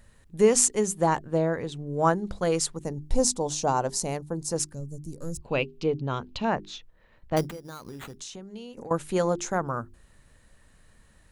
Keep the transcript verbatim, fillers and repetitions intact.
This is that there is one place within pistol shot of San Francisco that the earthquake did not touch, that did not lose a chimney or feel a tremor.